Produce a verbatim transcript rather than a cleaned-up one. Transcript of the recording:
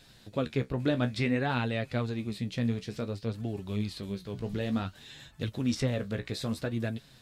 qualche problema generale a causa di questo incendio che c'è stato a Strasburgo. Ho visto questo problema di alcuni server che sono stati danneggiati.